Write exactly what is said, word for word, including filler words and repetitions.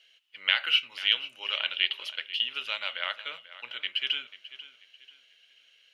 Im Märkischen Museum wurde eine Retrospektive seiner Werke unter dem Titel